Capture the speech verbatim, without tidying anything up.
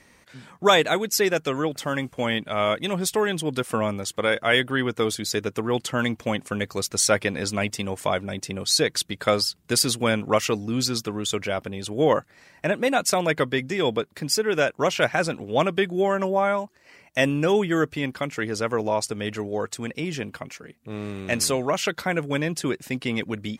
Right. I would say that the real turning point, uh, you know, historians will differ on this, but I, I agree with those who say that the real turning point for Nicholas the Second is nineteen oh five, nineteen oh six, because this is when Russia loses the Russo-Japanese War. And it may not sound like a big deal, but consider that Russia hasn't won a big war in a while, and no European country has ever lost a major war to an Asian country. Mm. And so Russia kind of went into it thinking it would be